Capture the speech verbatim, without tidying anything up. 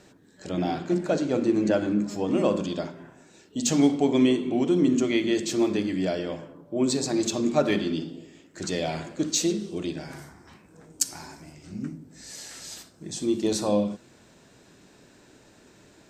그러나 끝까지 견디는 자는 구원을 얻으리라. 이 천국 복음이 모든 민족에게 증언되기 위하여 온 세상에 전파되리니 그제야 끝이 오리라. 아멘. 예수님께서